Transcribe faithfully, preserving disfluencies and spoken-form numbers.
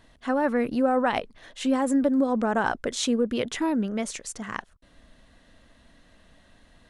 However, you are right. She hasn't been well brought up, but she would be a charming mistress to have.